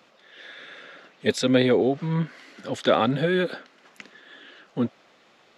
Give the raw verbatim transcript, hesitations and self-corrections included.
Jetzt sind wir hier oben auf der Anhöhe und